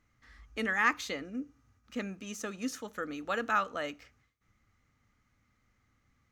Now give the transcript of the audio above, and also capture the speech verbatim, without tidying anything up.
interaction can be so useful for me. What about like